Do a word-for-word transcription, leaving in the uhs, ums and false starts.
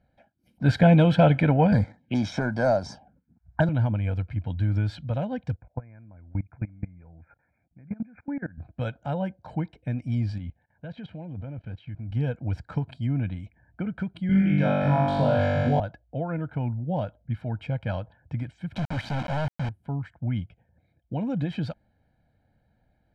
This guy knows how to get away. He sure does. I don't know how many other people do this, but I like to plan my weekly meals. Maybe I'm just weird, but I like quick and easy. That's just one of the benefits you can get with CookUnity. Go to cookunity dot com slash what or enter code WHAT before checkout to get fifty percent off your first week. One of the dishes